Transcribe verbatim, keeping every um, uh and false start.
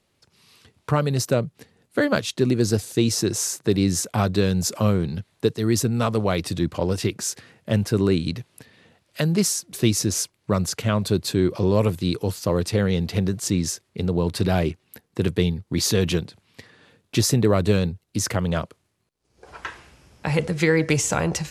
Prime Minister very much delivers a thesis that is Ardern's own, that there is another way to do politics and to lead. And this thesis runs counter to a lot of the authoritarian tendencies in the world today that have been resurgent. Jacinda Ardern is coming up. I had the very best scientific